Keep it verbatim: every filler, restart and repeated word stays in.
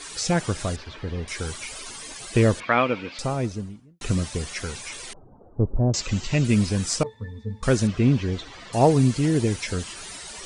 sacrifices for their church. They are proud of the size and the income of their church. Their past contendings and sufferings and present dangers all endear their church